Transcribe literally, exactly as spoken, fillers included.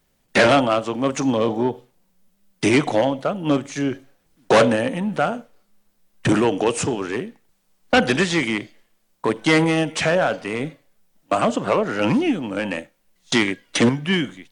대강 아주 업중 하고 대공당 업주 관에 인다 들론 고추리 나 들으시기 고경에 차야 돼. 마음서 바로 렁이 거네. 지 등두기